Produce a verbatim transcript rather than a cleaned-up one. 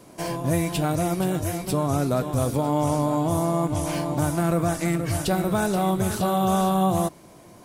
ای کرم تو علی دوام، من اربعین کربلا میخوام.